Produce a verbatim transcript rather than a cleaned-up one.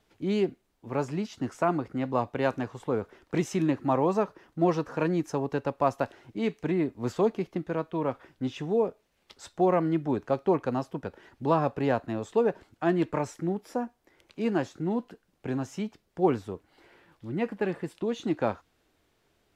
И в различных самых неблагоприятных условиях. При сильных морозах может храниться вот эта паста, и при высоких температурах ничего спором не будет. Как только наступят благоприятные условия, они проснутся и начнут приносить пользу. В некоторых источниках